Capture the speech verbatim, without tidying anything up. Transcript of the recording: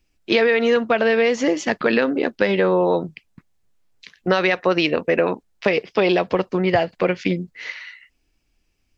Y había venido un par de veces a Colombia, pero no había podido, pero fue, fue la oportunidad por fin.